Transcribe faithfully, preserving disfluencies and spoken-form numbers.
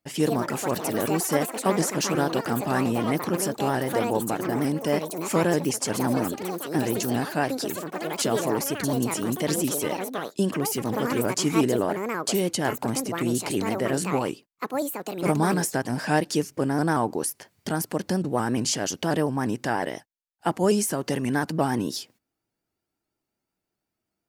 Afirmă că forțele ruse au desfășurat o campanie necruțătoare de bombardamente fără discernământ în regiunea Kharkiv și au folosit muniții interzise, inclusiv împotriva civililor, ceea ce ar constitui crime de război. Roman a stat în Kharkiv până în august, transportând oameni și ajutoare umanitare. Apoi s-au terminat banii.